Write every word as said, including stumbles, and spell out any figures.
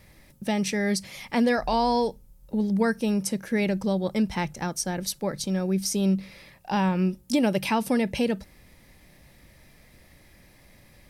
ventures, and they're all working to create a global impact outside of sports. You know, we've seen, um, you know, the California Pay to Play